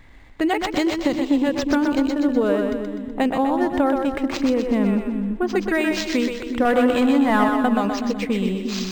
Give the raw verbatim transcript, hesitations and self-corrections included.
The next instant he had sprung into the wood, and all that Dorothy could see of him was a gray streak darting in and out amongst the trees.